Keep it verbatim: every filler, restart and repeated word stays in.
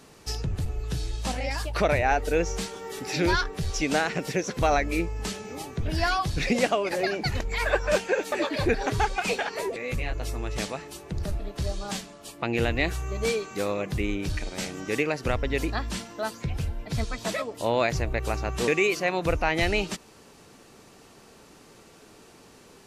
Korea. Korea terus terus Cina, Cina terus apa lagi? Riau. Riau dari. Oke, ini atas nama siapa? Panggilannya? Jody. Jody, keren. Jody kelas berapa Jody? Ah, kelas S M P satu. Oh, S M P kelas satu. Jody, saya mau bertanya nih.